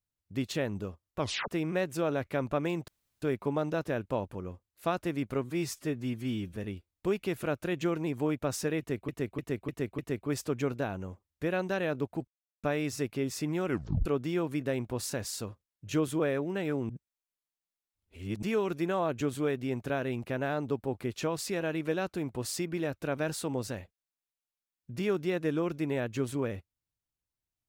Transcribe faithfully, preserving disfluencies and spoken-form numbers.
dicendo: passate in mezzo all'accampamento e comandate al popolo, fatevi provviste di viveri, poiché fra tre giorni voi passerete quete quete quete quete questo Giordano, per andare ad occupare il paese che il Signore vostro Dio vi dà in possesso. Giosuè uno e uno. Il Dio ordinò a Giosuè di entrare in Canaan dopo che ciò si era rivelato impossibile attraverso Mosè. Dio diede l'ordine a Giosuè: